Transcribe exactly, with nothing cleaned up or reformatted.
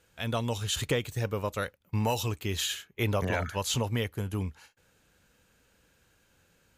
En dan nog eens gekeken te hebben wat er mogelijk is in dat ja. land. Wat ze nog meer kunnen doen.